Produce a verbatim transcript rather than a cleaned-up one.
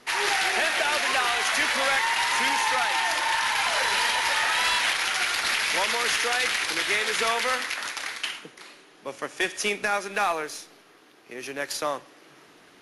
ten thousand dollars, two correct, two strikes. One more strike and the game is over. But for fifteen thousand dollars, here's your next song.